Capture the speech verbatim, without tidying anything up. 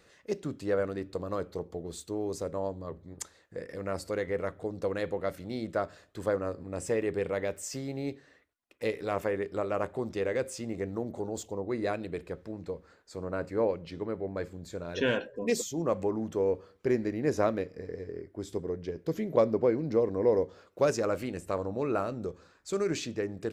E tutti gli avevano detto: ma no, è troppo costosa, no, ma mm, è una storia che racconta un'epoca finita, tu fai una, una serie per ragazzini e la, fai- la- la racconti ai ragazzini che non conoscono quegli anni perché appunto sono nati oggi, come può mai funzionare? Certo. Nessuno ha voluto prendere in esame eh, questo progetto, fin quando poi un giorno loro, quasi alla fine, stavano mollando, sono riusciti a interpretare